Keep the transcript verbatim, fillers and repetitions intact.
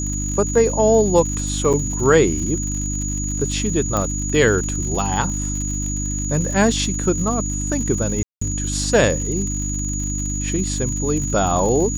but they all looked so grave that she did not dare to laugh, and as she could not think of anything to say, she simply bowed